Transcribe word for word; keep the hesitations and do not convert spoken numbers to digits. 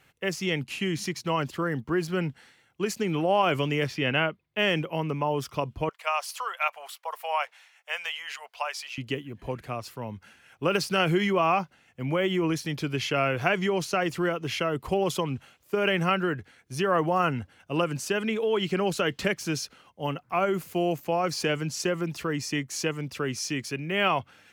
S E N Q six ninety-three in Brisbane, listening live on the S E N app and on the Moles Club podcast through Apple, Spotify, and the usual places you get your podcast from. Let us know who you are and where you're listening to the show. Have your say throughout the show. Call us on thirteen hundred, oh one, eleven seventy, or you can also text us on oh four five seven, seven three six, seven three six. And now